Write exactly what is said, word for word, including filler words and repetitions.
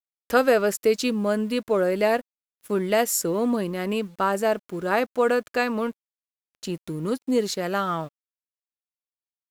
अर्थवेवस्थेची मंदी पळयल्यार फुडल्या स म्हयन्यांनी बाजार पुराय पडत काय म्हूण चिंतूनच निर्शेलां हांव.